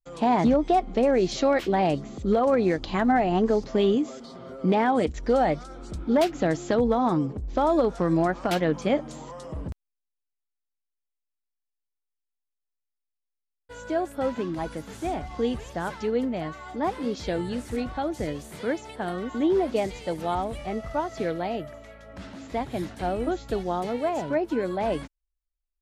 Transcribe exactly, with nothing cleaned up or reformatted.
head, you'll get very short legs. Lower your camera angle, please. Now it's good. Legs are so long. Follow for more photo tips. Still posing like a stick? Please stop doing this. Let me show you three poses. First pose, lean against the wall and cross your legs. Second pose, push the wall away. Spread your legs.